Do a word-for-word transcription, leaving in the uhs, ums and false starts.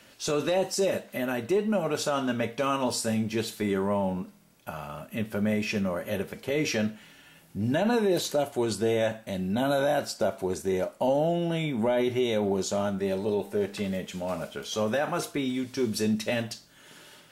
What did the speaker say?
So that's it. And I did notice on the McDonald's thing, just for your own uh, information or edification, none of this stuff was there and none of that stuff was there. Only right here was on their little thirteen inch monitor. So that must be YouTube's intent.